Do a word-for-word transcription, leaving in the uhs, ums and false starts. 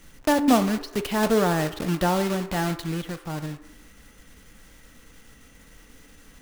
At that moment the cab arrived, and Dolly went down to meet her father.